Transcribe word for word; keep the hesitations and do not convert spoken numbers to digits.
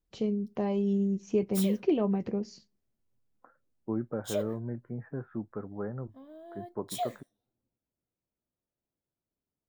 ochenta y siete mil kilómetros. Uy, para ser dos mil quince es súper bueno. Es poquito que